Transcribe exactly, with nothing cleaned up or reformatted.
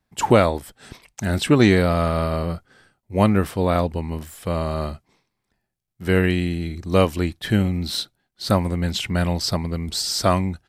twelve. And it's really a wonderful album of uh, very lovely tunes, some of them instrumental, some of them sung.